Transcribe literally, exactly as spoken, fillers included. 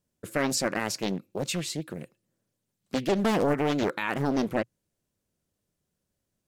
Your friends start asking, what's your secret? Begin by ordering your at-home impression